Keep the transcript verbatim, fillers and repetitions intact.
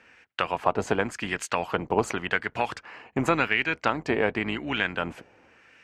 Darauf hatte Selenskyj jetzt auch in Brüssel wieder gepocht. In seiner Rede dankte er den E U-Ländern